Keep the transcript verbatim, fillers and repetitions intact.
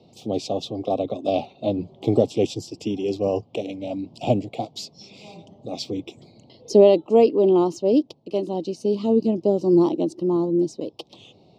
for myself, so I'm glad I got there. And congratulations to T D as well, getting um, one hundred caps last week. So we had a great win last week against R G C. How are we going to build on that against Carmarthen this week?